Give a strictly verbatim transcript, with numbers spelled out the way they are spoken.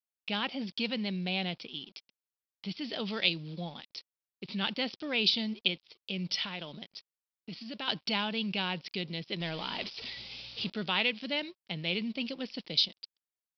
God has given them manna to eat. This is over a want. It's not desperation, it's entitlement. This is about doubting God's goodness in their lives. He provided for them, and they didn't think it was sufficient.